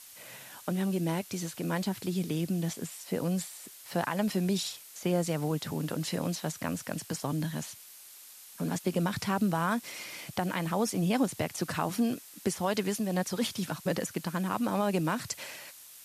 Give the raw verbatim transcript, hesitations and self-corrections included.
Und wir haben gemerkt, dieses gemeinschaftliche Leben, das ist für uns, vor allem für mich, sehr, sehr wohltuend und für uns was ganz, ganz Besonderes. Und was wir gemacht haben, war, dann ein Haus in Heroldsberg zu kaufen. Bis heute wissen wir nicht so richtig, warum wir das getan haben, haben wir gemacht.